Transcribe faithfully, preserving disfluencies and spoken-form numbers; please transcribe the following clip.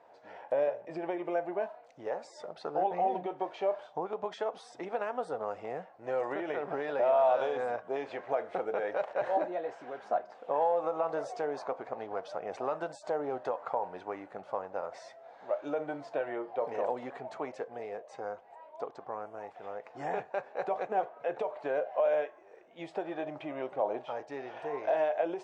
Uh, is it available everywhere? Yes, absolutely. All, all the good bookshops? All the good bookshops, even Amazon, I hear. No, really? Really. Ah, there's, yeah. there's your plug for the day. Or the L S E website. Or the London Stereoscopic Company website, yes. London Stereo dot com is where you can find us. Right, London Stereo dot com. Yeah, or you can tweet at me at uh, Doctor Brian May, if you like. Yeah. Doc, now, uh, Doctor, uh, you studied at Imperial College. I did indeed. Uh, a